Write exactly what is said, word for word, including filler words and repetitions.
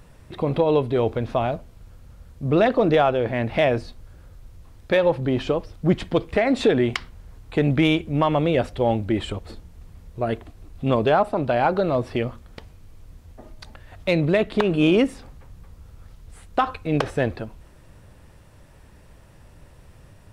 control of the open file. Black, on the other hand, has pair of bishops, which potentially can be, mamma mia, strong bishops. Like, no, there are some diagonals here. And black king is stuck in the center.